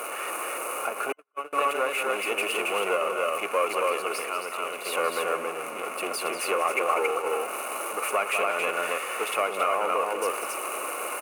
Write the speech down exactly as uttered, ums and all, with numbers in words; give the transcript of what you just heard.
I couldn't go in that direction. It was interesting. One of the people I was looking at was commenting on the sermon and doing some theological reflection on it. Was talking about, oh, look,